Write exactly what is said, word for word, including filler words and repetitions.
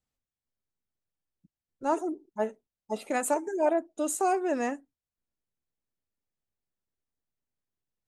Nossa, a- as crianças adoram, tu sabe, né?